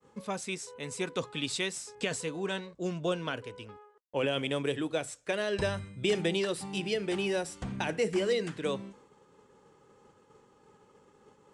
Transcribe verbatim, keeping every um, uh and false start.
énfasis en ciertos clichés que aseguran un buen marketing. Hola, mi nombre es Lucas Canalda, bienvenidos y bienvenidas a Desde Adentro.